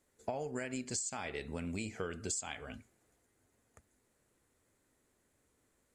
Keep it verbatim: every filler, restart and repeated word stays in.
already decided when we heard the siren.